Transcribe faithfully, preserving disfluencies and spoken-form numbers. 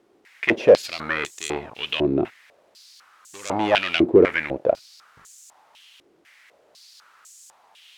Che c'è fra me e te, o donna? L'ora mia non è ancora venuta.